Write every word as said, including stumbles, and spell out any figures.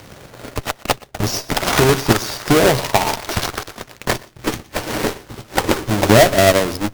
This course is still hot. That arrow's